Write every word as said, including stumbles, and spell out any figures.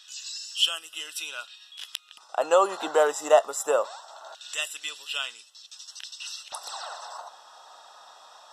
Shiny Giratina. I know you can barely see that, but still. That's a beautiful shiny.